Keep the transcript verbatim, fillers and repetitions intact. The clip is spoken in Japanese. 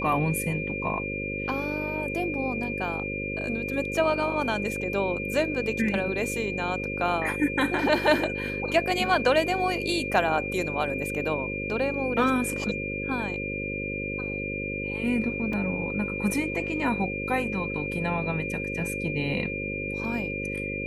か温泉とか。あーでもなんかあのめっちゃわがままなんですけど、全部できたら嬉しいなとか逆にまあどれでもいいからっていうのもあるんですけど、どれも嬉しい。ああ、そう。はい。えー、どこだろう。なんか個人的には北海道と沖縄がめちゃくちゃ好きで、はい。